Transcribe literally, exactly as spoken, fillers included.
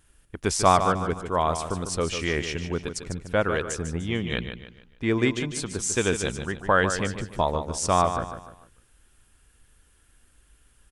If the sovereign withdraws from association with its confederates in the Union, the allegiance of the citizen requires him to follow the sovereign.